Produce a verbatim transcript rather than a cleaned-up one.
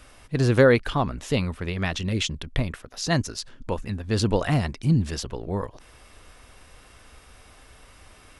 It is a very common thing for the imagination to paint for the senses, both in the visible and invisible world.